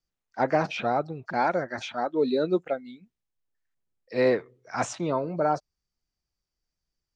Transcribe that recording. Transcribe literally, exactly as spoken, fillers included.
agachado, um cara agachado, olhando pra mim, é, assim, ó, um braço